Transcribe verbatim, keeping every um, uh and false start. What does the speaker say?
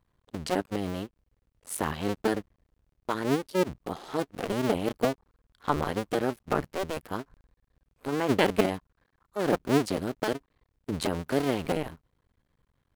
جب میں نے ساحل پر پانی کی بہت بڑی لہر کو ہماری طرف بڑھتے دیکھا تو میں ڈر گیا اور اپنی جگہ پر جم کر رہ گیا۔